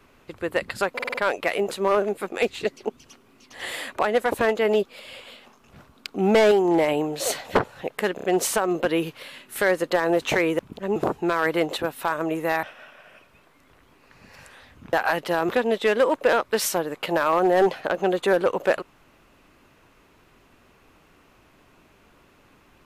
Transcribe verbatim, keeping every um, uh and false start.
with it because I can't get into my information. But I never found any main names. It could have been somebody further down the tree that I'm married into a family there. That I'd, um, I'm going to do a little bit up this side of the canal, and then I'm going to do a little bit